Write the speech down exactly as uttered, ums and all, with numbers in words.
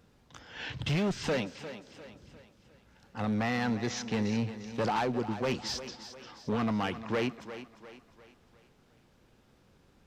Do you think on a man this skinny that I would waste one of my great